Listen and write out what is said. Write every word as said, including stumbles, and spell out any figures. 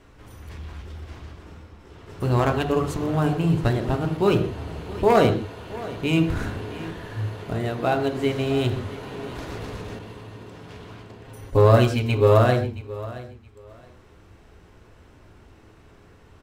Wih, orangnya turun semua ini, banyak banget boy. Boy, ini banyak banget sini. Boy, sini boy.